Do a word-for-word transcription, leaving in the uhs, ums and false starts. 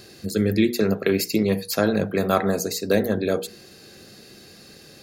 незамедлительно провести неофициальное пленарное заседание для обсуждения